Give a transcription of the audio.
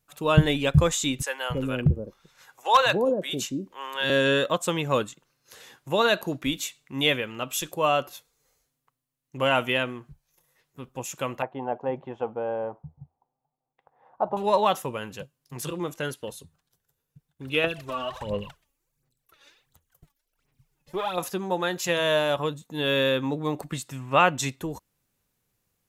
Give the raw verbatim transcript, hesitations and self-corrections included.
aktualnej jakości i ceny Antwerpii. Wolę kupić, yy, o co mi chodzi? Wolę kupić, nie wiem, na przykład, bo ja wiem, poszukam takiej naklejki, żeby... A to łatwo będzie. Zróbmy w ten sposób. G dwa Holo. W tym momencie chodzi, yy, mógłbym kupić dwa G dwa